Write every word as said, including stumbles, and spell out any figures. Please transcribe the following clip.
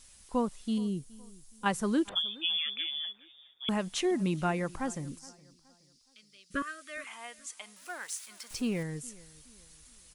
Quoth he, I salute you, who have cheered me by your presence. And they bowed their heads and burst into tears.